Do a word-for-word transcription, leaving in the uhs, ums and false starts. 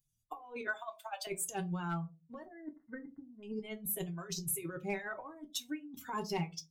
Oh, your home project's done well. Whether it's routine maintenance, an emergency repair, or a dream project,